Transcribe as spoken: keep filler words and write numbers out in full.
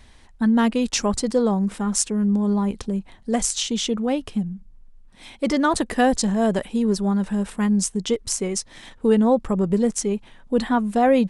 and Maggie trotted along faster and more lightly, lest she should wake him. It did not occur to her that he was one of her friends the gypsies, who in all probability would have very